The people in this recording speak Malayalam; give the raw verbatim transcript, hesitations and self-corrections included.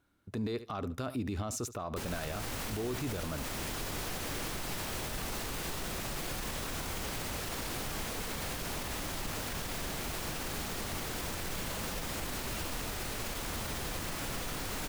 ത്തിൻ്റെ അർദ്ധ ഇതിഹാസ സ്ഥാപകനായ ബോധിധർമ്മൻ